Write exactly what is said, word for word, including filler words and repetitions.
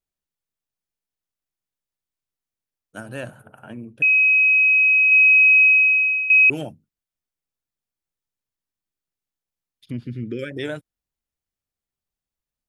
À thế à, anh thích đúng không? Đố anh đấy bạn.